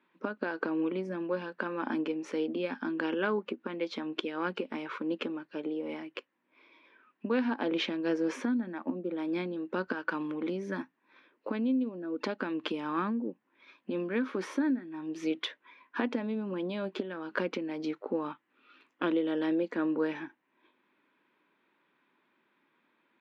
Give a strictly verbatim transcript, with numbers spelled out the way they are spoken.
Paka akamuuliza mbweha kama angemsaidia angalau kipande cha mkia wake ayafunike makalio yake. Mbweha alishangazwa sana na ombi la nyani mpaka akamuuliza, "Kwa nini unautaka mkia wangu? Ni mrefu sana na mzito. Hata mimi mwenyewe kila wakati najikua," alilalamika mbweha.